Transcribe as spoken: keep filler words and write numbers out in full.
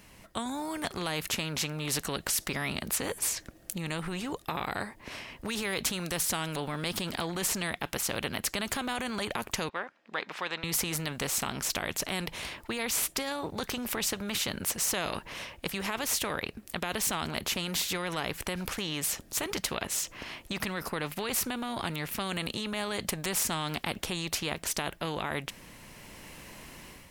own life-changing musical experiences. You know who you are. We here at Team This Song, well, we're making a listener episode, and it's going to come out in late October, right before the new season of This Song starts, and we are still looking for submissions. So if you have a story about a song that changed your life, then please send it to us. You can record a voice memo on your phone and email it to thissong at K U T X dot org.